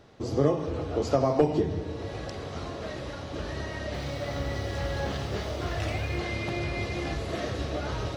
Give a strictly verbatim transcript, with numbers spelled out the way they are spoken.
Zwrot, postawa bokiem.